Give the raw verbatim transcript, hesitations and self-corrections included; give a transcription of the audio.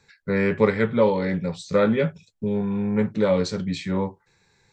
Eh, por ejemplo, en Australia, un empleado de servicio